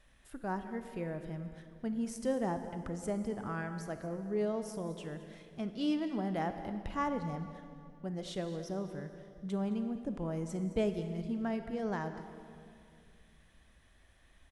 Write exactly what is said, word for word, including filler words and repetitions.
forgot her fear of him when he stood up and presented arms like a real soldier, and even went up and patted him when the show was over, joining with the boys in begging that he might be allowed to